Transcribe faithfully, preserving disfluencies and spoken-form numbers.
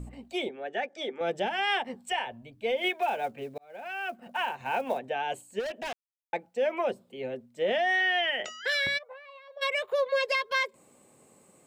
কি মজা কি মজা, চারদিকেই বরফে বরফ। আহা মজা আসছে, লাগছে, মস্তি হচ্ছে। আমারও খুব মজা পাচ্ছে।